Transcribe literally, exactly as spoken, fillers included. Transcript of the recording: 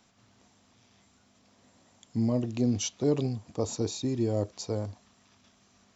моргенштерн пососи реакция